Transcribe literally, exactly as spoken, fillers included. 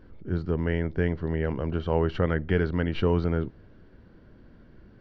is the main thing for me. I'm, I'm just always trying to get as many shows in as